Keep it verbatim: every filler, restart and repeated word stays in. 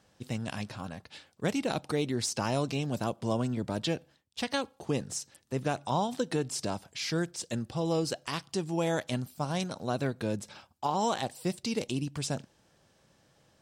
Anything iconic. Ready to upgrade your style game without blowing your budget? Check out Quince. They've got all the good stuff, shirts and polos, activewear, and fine leather goods, all at fifty to eighty percent